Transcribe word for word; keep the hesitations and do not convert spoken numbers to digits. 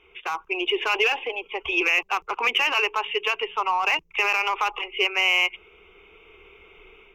Quindi ci sono diverse iniziative, a, a cominciare dalle passeggiate sonore che verranno fatte insieme